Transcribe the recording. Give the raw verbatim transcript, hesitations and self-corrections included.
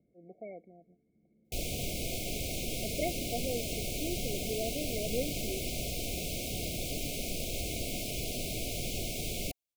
Бухает, наверное. Отправьте, пожалуйста, ссылку на приложение Ладонь Плюс.